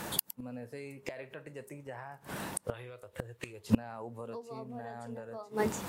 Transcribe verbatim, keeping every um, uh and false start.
माने से character T जति जहा रहिबा कथा सेति अछि ना ओभर अछि ना अंडर अछि